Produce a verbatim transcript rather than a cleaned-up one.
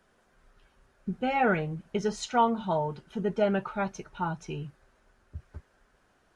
Bering is a stronghold for the Democratic Party.